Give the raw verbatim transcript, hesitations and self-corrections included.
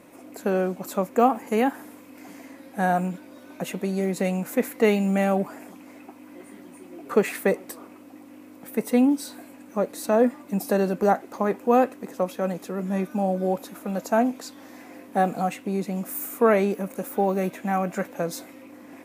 to what I've got here. Um, I should be using fifteen mil push fit fittings, like so, instead of the black pipe work, because obviously I need to remove more water from the tanks. Um, and I should be using three of the four litre an hour drippers.